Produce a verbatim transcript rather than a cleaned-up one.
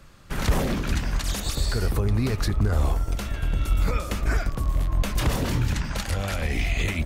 Gotta find the exit now. I hate